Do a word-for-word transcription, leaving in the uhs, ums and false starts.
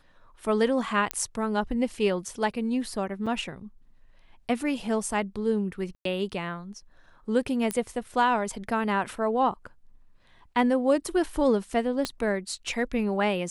for little hats sprung up in the fields like a new sort of mushroom. Every hillside bloomed with gay gowns, looking as if the flowers had gone out for a walk. And the woods were full of featherless birds chirping away as